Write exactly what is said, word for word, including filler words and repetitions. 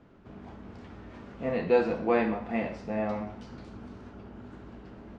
and it doesn't weigh my pants down.